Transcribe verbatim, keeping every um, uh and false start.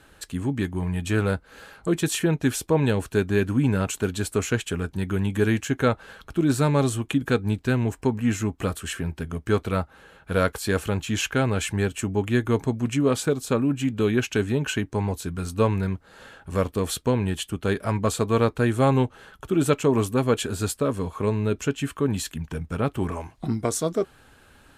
W ubiegłą niedzielę Ojciec Święty wspomniał wtedy Edwina, czterdziestosześcioletniego Nigeryjczyka, który zamarzł kilka dni temu w pobliżu placu Świętego Piotra. Reakcja Franciszka na śmierć ubogiego pobudziła serca ludzi do jeszcze większej pomocy bezdomnym. Warto wspomnieć tutaj ambasadora Tajwanu, który zaczął rozdawać zestawy ochronne przeciwko niskim temperaturom. Ambasador